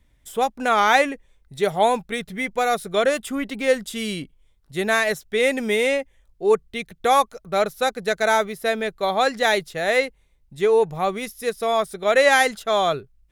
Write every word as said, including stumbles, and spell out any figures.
स्वप्न आयल जे हम पृथ्वी पर असगरे छुटि गेल छी जेना स्पेनमे ओ टिकटॉक दर्शक जकरा विषयमे कहल जाइत छै जे ओ भविष्यसँ असगरे आयल छल।